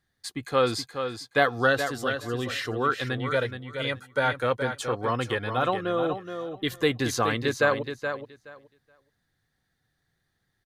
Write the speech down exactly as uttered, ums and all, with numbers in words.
because, because that rest that is like rest really, is like short, really short, and then you got to amp, amp back up and to run again. And I don't know if they designed it that way.